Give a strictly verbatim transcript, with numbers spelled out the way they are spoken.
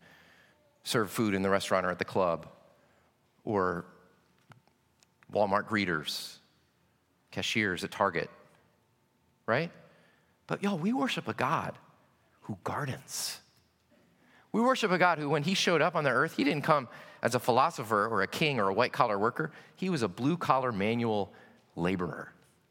serve food in the restaurant or at the club, or Walmart greeters, cashiers at Target, right? But y'all, we worship a God who gardens. We worship a God who, when he showed up on the earth, he didn't come as a philosopher or a king or a white-collar worker. He was a blue-collar manual laborer.